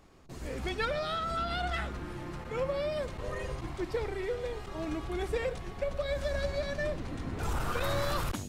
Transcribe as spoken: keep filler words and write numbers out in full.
Eh, ¡Señor! ¡No, no, no! ¡Se escucha horrible! ¡Oh, no puede ser! ¡No puede ser! ¡Ahí viene! ¡No!